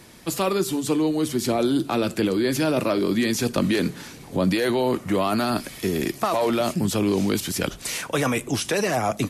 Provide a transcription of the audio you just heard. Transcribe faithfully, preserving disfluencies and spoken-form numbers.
Buenas tardes, un saludo muy especial a la teleaudiencia, a la radioaudiencia también. Juan Diego, Joana, eh, Paula, un saludo muy especial. Óigame, usted ha